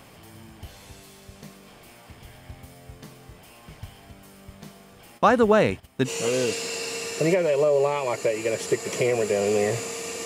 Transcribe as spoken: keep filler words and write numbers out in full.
By the way, the... When you got that low light like that, you gotta stick the camera down in there.